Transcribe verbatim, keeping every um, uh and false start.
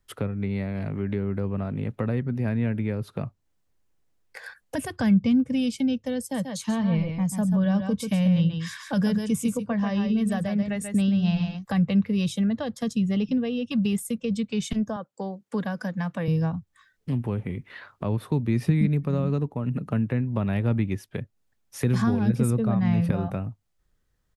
करनी है, video video बनानी है, पढ़ाई पे ध्यान ही हट गया उसका। मतलब कंटेंट क्रिएशन एक तरह से अच्छा है, ऐसा बुरा कुछ है नहीं। अगर किसी को पढ़ाई में ज्यादा इंटरेस्ट नहीं है कंटेंट क्रिएशन में तो अच्छा चीज है, लेकिन वही है कि बेसिक एजुकेशन तो आपको पूरा करना पड़ेगा। वही, अब उसको बेसिक ही नहीं पता होगा तो कंटेंट बनाएगा भी किस पे? सिर्फ हाँ बोलने से किस तो पे काम नहीं बनाएगा। चलता।